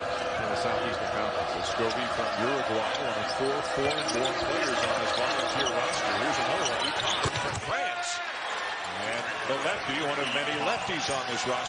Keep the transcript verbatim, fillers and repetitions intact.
in the Southeastern Conference. Scobie from Uruguay, one of four foreign-born players on this volunteer roster. Here's another one, Econ from France. And the lefty, one of many lefties on this roster.